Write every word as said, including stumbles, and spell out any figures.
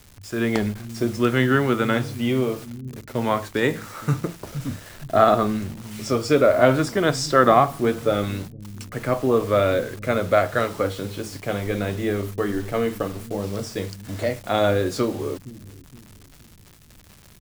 sitting in Sid's living room with a nice view of the Comox Bay. um, so Sid, I, I was just going to start off with um, a couple of uh, kind of background questions just to kind of get an idea of where you were coming from before enlisting. Okay. Uh, so